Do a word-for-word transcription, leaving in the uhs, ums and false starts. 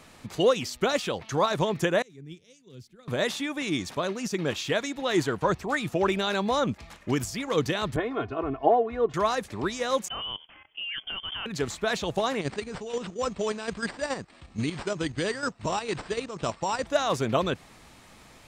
Employee special. Drive home today in the A-lister of S U Vs by leasing the Chevy Blazer for three hundred forty-nine dollars a month with zero down payment on an all-wheel drive three L. Of special financing as low as one point nine percent. Need something bigger? Buy and save up to five thousand dollars on the